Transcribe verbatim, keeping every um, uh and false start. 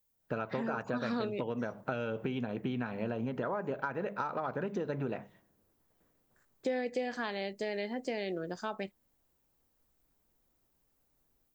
แต่ละโต๊ะก็อาจจะแบ่งเป็นโซนแบบเออปีไหนปีไหนอะไรเงี้ยแต่ว่าเดี๋ยวอาจจะได้อ่ะเราอาจจะได้เจอกันอยู่แหละเจอเจอค่ะเลยเจอเลยถ้าเจอเลยหนูจะเข้าไป